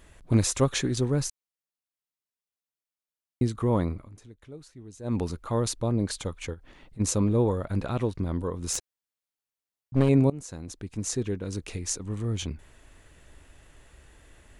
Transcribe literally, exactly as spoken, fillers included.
When a structure is arrested, it is growing until it closely resembles a corresponding structure in some lower and adult member of the cell. It may in one sense be considered as a case of reversion.